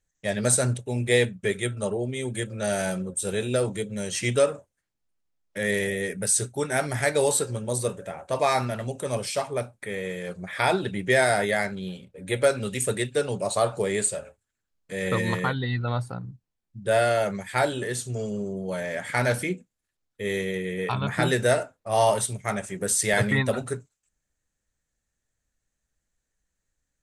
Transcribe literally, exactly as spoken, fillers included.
يعني مثلا تكون جايب جبنه رومي وجبنه موتزاريلا وجبنه شيدر. آه، بس تكون اهم حاجه واثق من المصدر بتاعها. طبعا انا ممكن ارشح لك آه، محل بيبيع يعني جبن نظيفه جدا وباسعار كويسه. طب آه، محل ايه ده مثلا؟ ده محل اسمه آه، حنفي. آه، حنفي؟ المحل ده اه اسمه حنفي، بس ده يعني فين انت ده؟ ممكن.